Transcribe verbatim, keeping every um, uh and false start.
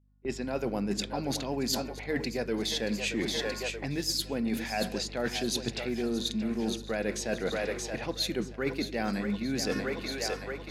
is another one that's almost always paired together with Shenchu. And this is when you've had the starches, potatoes, noodles, bread, et cetera. It helps you to break it down and use it.